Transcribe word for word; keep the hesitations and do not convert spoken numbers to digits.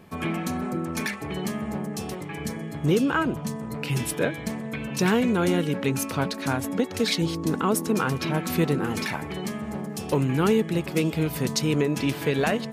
Nebenan, kennst du? Dein neuer Lieblingspodcast mit Geschichten aus dem Alltag für den Alltag. Um neue Blickwinkel für Themen, die vielleicht